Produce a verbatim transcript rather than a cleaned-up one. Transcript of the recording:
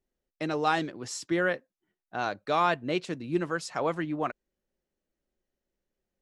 in alignment with spirit, uh, God, nature, the universe, however you want